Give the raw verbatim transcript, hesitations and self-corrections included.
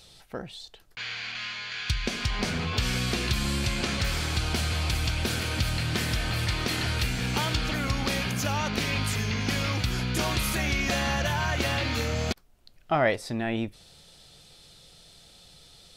first. I'm through with talking to you. Don't say that I am you. All right, so now you've